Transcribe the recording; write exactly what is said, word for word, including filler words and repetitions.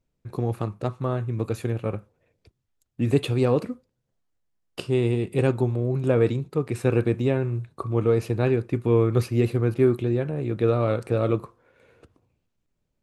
como fantasmas, invocaciones raras. Y de hecho había otro que era como un laberinto que se repetían como los escenarios, tipo no seguía geometría euclidiana y yo quedaba, quedaba loco.